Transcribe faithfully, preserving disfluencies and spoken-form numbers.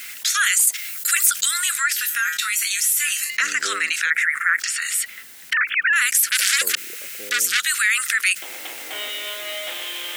Plus, Quince only works with factories that use safe, ethical mm-hmm. manufacturing practices. Next, oh, okay. will be wearing for big...